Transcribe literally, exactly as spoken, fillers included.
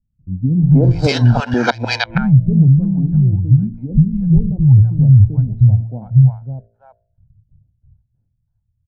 Diễn hơn hai mươi năm nay.